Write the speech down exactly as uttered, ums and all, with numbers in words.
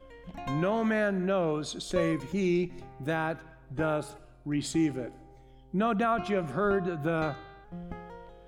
No man knows save he that doth receive it. No doubt you have heard the